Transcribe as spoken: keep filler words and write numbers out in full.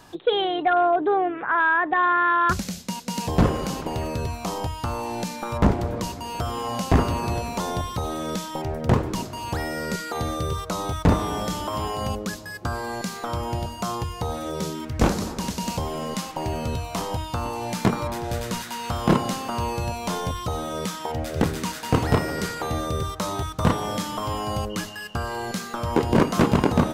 ki doğdum ada.